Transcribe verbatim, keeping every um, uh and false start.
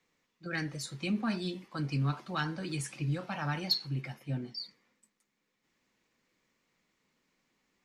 Durante su tiempo allí continuó actuando y escribió para varias publicaciones.